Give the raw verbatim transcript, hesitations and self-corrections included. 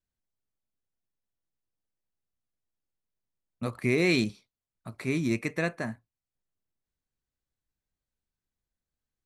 Ok, ok, ¿y de qué trata?